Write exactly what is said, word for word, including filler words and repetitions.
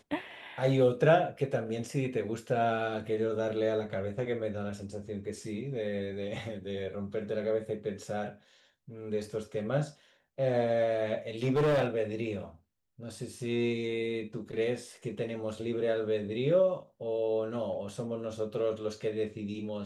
Hay otra que también si te gusta aquello darle a la cabeza, que me da la sensación que sí, de, de- de romperte la cabeza y pensar mm, de estos temas, eh, el libre albedrío. No sé si tú crees que tenemos libre albedrío o no, o somos nosotros los que decidimos